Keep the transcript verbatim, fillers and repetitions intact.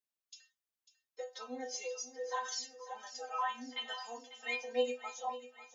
De tongerswit, de nachts begon het te reinen en dat houdt freedtemiddei pas op.